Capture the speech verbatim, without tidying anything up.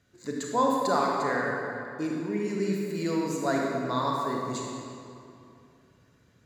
The Twelfth Doctor, it really feels like Moffat is